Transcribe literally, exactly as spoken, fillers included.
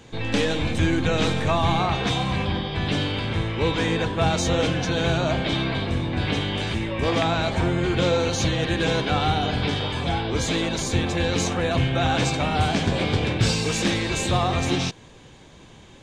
Into the car will be the passenger. We'll ride through the city tonight. We'll see the city strip at its time. We'll see the stars.